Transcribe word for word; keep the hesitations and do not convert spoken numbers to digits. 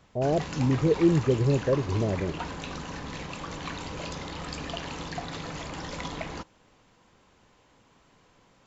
آپ مجھے ان جگہوں پر گھما دیں۔